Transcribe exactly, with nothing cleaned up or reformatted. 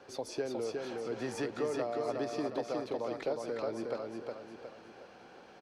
Essentiel, Essentiel euh, des écoles, des écoles à, à baisser les températures dans les classes.